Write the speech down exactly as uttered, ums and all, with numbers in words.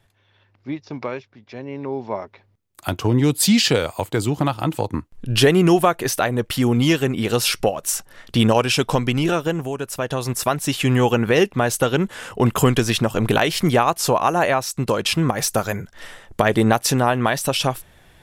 wie zum Beispiel Jenny Nowak. Antonio Ziesche auf der Suche nach Antworten. Jenny Nowak ist eine Pionierin ihres Sports. Die nordische Kombiniererin wurde zwanzig zwanzig Junioren-Weltmeisterin und krönte sich noch im gleichen Jahr zur allerersten deutschen Meisterin. Bei den nationalen Meisterschaften